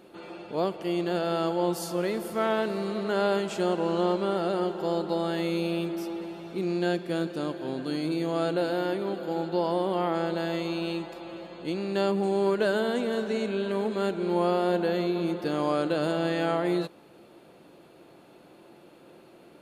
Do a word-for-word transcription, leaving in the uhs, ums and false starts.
وقنا واصرف عنا شر ما قضيت إنك تقضي ولا يقضى عليك إنه لا يذل من واليت ولا يعز